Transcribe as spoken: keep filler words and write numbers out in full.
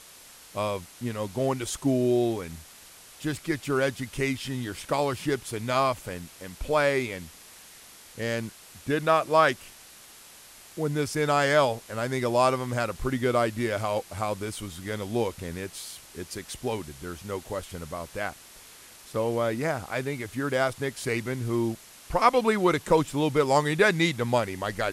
of, you know, going to school and just get your education, your scholarships enough and, and play and and did not like when this N I L, and I think a lot of them had a pretty good idea how, how this was going to look, and it's it's exploded. There's no question about that. So, uh, yeah, I think if you were to ask Nick Saban, who probably would have coached a little bit longer, he doesn't need the money. My God,